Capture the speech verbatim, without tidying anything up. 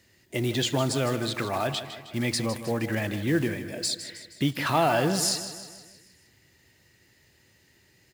and he just runs it out of his garage. He makes about forty grand a year doing this because